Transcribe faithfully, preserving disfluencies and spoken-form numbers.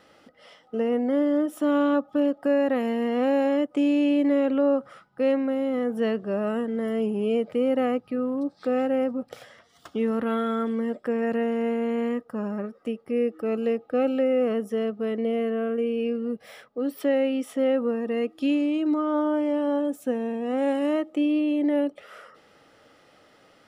साफ करे तीन लोक में जगह नहीं तेरा क्यों करे यो राम करे कार्तिक कल कल अजब निरली उस ईश्वर की माया से तीन